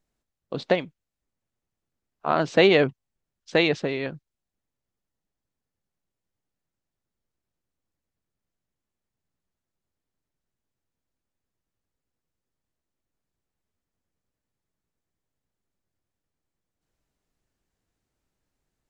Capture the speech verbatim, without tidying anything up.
उस टाइम। हाँ सही है, सही है, सही है।